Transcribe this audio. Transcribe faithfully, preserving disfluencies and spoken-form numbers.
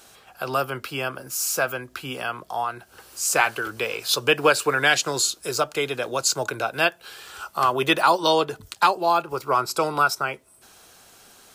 eleven p.m. and seven p.m. on Saturday. So Midwest Winter Nationals is updated at what's smoking dot net. Uh, we did Outlawed, Outlawed with Ron Stone last night.